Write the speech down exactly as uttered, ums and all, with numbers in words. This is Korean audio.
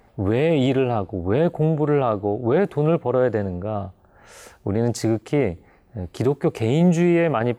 왜 일을 하고 왜 공부를 하고 왜 돈을 벌어야 되는가? 우리는 지극히 기독교 개인주의에 많이